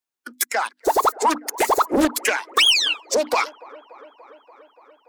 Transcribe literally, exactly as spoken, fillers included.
Утка, утка, утка, опа.